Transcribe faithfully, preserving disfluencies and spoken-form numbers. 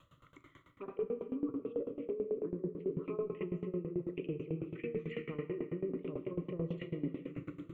But it is not straightforward understood how cancer risk is increased by the use of processed foods.